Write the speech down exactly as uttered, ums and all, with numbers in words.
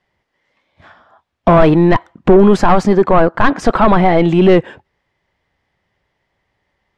Og inden bonusafsnittet går i gang, så kommer her en lille